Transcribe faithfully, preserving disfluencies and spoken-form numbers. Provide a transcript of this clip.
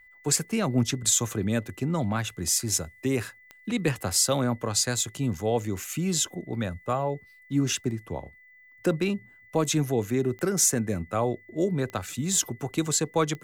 Você tem algum tipo de sofrimento que não mais precisa ter? Libertação é um processo que envolve o físico, o mental e o espiritual. Também pode envolver o transcendental ou metafísico, porque você pode